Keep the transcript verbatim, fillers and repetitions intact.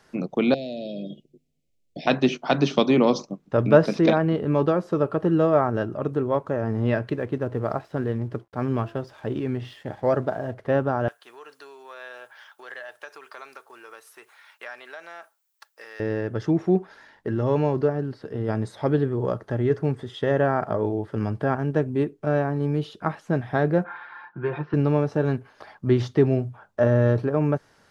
كلها محدش محدش فاضيله اصلا. طب انت بس الكلام. يعني الموضوع الصداقات اللي هو على الأرض الواقع، يعني هي أكيد أكيد هتبقى أحسن، لأن أنت بتتعامل مع شخص حقيقي، مش حوار بقى كتابة على الكيبورد و... والرياكتات والكلام ده كله. بس يعني اللي أنا آه، بشوفه اللي هو موضوع الص- يعني الصحاب اللي بيبقوا أكتريتهم في الشارع أو في المنطقة عندك بيبقى يعني مش أحسن حاجة، بحيث إن هما مثلا بيشتموا، آه تلاقيهم